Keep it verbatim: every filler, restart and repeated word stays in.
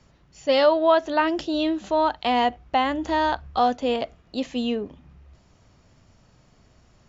Sale was looking for a better alternative.